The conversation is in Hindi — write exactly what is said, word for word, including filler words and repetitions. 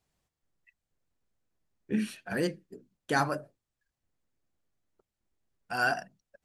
अरे क्या बत, आ,